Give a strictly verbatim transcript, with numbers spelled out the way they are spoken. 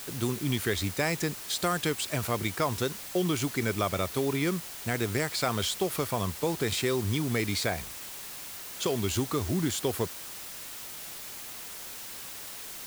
doen universiteiten, start-ups en fabrikanten onderzoek in het laboratorium naar de werkzame stoffen van een potentieel nieuw medicijn. Ze onderzoeken hoe de stoffen